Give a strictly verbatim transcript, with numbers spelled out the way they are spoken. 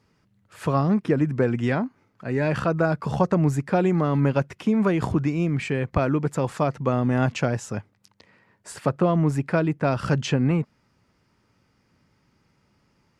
פרנק, יליד בלגיה, היה אחד הכוחות המוזיקליים המרתקים והייחודיים שפעלו בצרפת במאה ה-תשע עשרה. שפתו המוזיקלית החדשנית